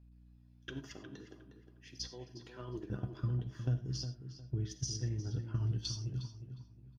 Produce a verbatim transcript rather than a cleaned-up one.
Dumbfounded, she told him calmly that a pound of feathers weighs the same as a pound of steel.